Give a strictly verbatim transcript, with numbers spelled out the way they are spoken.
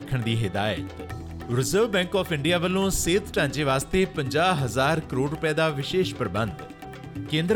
ਰੱਖਣ ਦੀ ਹਿਦਾਇਤ। Reserve bank of India ਵੱਲੋਂ ਸਿਹਤ ਢਾਂਚੇ ਵਾਸਤੇ ਪੰਜਾਹ ਹਜ਼ਾਰ ਕਰੋੜ ਰੁਪਏ ਦਾ ਵਿਸ਼ੇਸ਼ ਪ੍ਰਬੰਧ। ਕੇਂਦਰ